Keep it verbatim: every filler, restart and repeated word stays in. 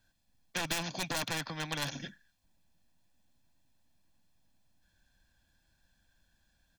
Eu devo comprar pra ir com a minha mulher.